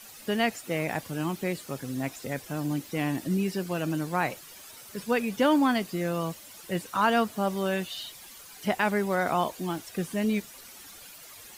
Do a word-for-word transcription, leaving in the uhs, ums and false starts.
The next day, I put it on Facebook, and the next day I put it on LinkedIn, and these are what I'm going to write. Because what you don't want to do is auto-publish to everywhere all at once, because then you